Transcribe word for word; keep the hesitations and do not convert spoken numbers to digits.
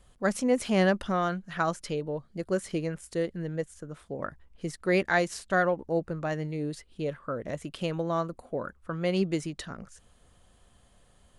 Resting his hand upon the house table, Nicholas Higgins stood in the midst of the floor, his great eyes startled open by the news he had heard as he came along the court from many busy tongues.